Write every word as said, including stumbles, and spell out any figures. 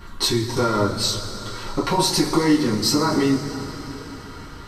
Two-thirds. A positive gradient, so that means